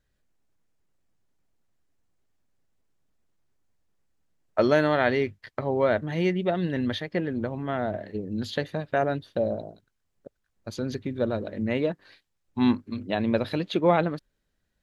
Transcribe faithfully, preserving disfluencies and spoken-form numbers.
الله ينور عليك. هو ما هي دي بقى من المشاكل اللي هم الناس شايفاها فعلا في اساسنز كريد فالهالا، ان هي م- يعني ما دخلتش جوه عالم